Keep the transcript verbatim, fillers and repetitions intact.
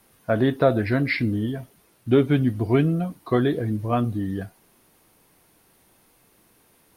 À l'état de jeunes chenilles, devenues brunes collées à une brindille.